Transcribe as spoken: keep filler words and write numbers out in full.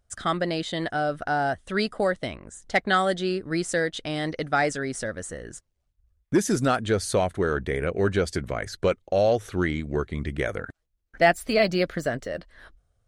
It's a combination of uh, three core things: technology, research, and advisory services. This is not just software or data or just advice, but all three working together. That's the idea presented.